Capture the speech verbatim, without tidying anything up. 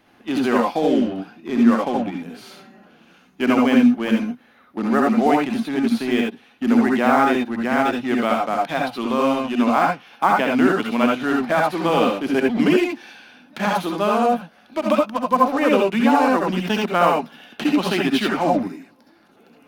is there a hole in your holiness? You know, when when when Reverend Boykin stood and said, you know, we're guided, we're guided here by, by Pastor Love, you know, I, I got nervous when I heard Pastor Love. They said, me? Pastor Love? But, but, but, but for real, though, do y'all ever, when you think about, people say that you're holy,